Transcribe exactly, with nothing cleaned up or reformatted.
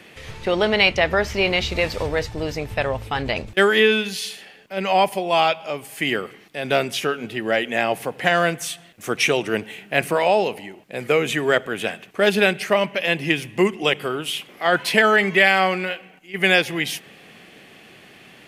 to eliminate diversity initiatives or risk losing federal funding. There is an awful lot of fear and uncertainty right now for parents, for children, and for all of you and those you represent. President Trump and his bootlickers are tearing down, even as we speak,